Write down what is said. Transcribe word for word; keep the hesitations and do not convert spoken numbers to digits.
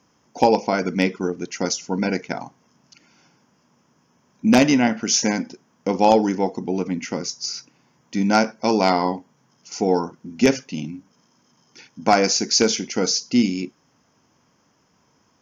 qualify the maker of the trust for Medi-Cal. ninety-nine percent of all revocable living trusts do not allow for gifting by a successor trustee